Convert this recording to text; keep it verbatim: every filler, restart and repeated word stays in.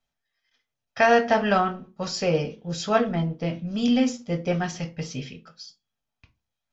Cada tablón posee usualmente miles de temas específicos.